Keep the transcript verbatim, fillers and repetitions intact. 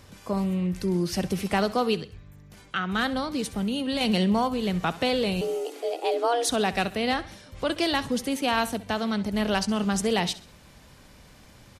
con tu certificado COVID a mano, disponible en el móvil, en papel, en el bolso, la cartera, porque la justicia ha aceptado mantener las normas de la